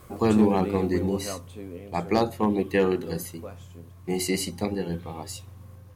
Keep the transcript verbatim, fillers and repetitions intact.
Après l'ouragan Dennis, la plate-forme était redressée, nécessitant des réparations.